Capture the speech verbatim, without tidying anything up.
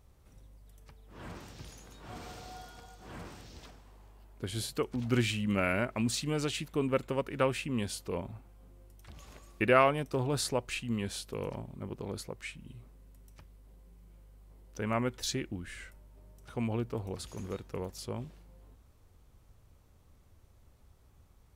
Takže si to udržíme a musíme začít konvertovat i další město. Ideálně tohle slabší město, nebo tohle slabší. Tady máme tři už. Bychom mohli tohle zkonvertovat, co?